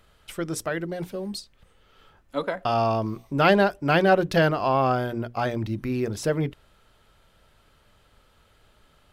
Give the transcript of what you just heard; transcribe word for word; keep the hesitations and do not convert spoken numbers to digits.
for the Spider-Man films. Okay. Um, nine out, nine out of ten on I M D B and a seventy.